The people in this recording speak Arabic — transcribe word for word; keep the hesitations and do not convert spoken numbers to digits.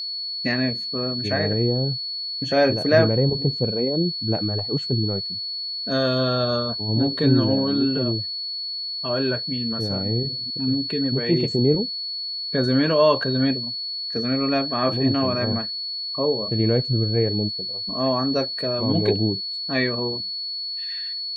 يعني في مش دي عارف. ماريا. مش عارف في لا، دي لعب. ماريا ممكن في الريال، لا ما لحقوش في اليونايتد. آه هو ممكن ممكن نقول. ممكن هقول لك مين مثلا. يعني ممكن يبقى ممكن ايه. كاسيميرو. كازيميرو اه كازيميرو. كازيميرو لعب معاه في هنا ممكن ولعب اه معاه. هو. في اليونايتد والريال ممكن اه. اه عندك آه، اه ممكن. موجود. ايوه هو.